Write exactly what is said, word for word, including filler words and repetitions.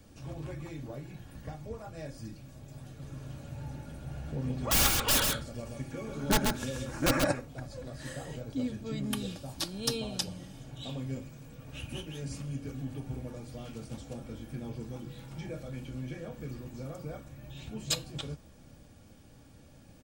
Como regueiro, aí Camoranese. Que bonitinho. Amanhã, Fluminense e Inter lutou por uma das vagas nas quartas de final, jogando diretamente no Engenhão, pelo jogo zero a zero. O Santos enfrenta